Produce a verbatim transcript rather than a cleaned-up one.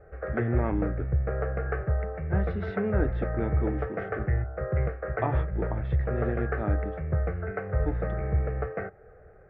yerini anladı. Her şey şimdi açıklığa kavuşmuştu. Ah bu aşk nelere kadir. Puftu.